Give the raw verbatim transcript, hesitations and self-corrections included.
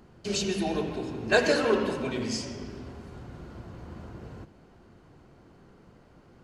Kimishimizni urib tuxum. Nechasi urib tuxum bunu biz?